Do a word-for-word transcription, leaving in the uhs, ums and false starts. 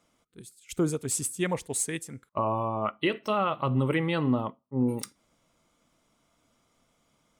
То есть, что из этого система, что сеттинг? Это одновременно